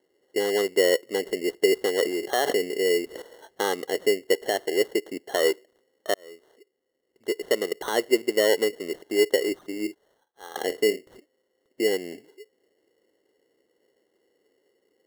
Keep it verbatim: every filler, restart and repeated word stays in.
thing I wanted to mention just based on what you were talking is, um, I think the Catholicity part of the, some of the positive developments in the spirit that we see, uh, I think in